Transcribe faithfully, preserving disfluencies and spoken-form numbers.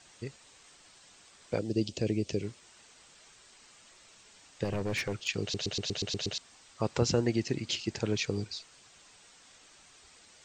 Ben bir de gitarı getiririm. Beraber şarkı çalarız. Hatta sen de getir, iki gitarla çalarız.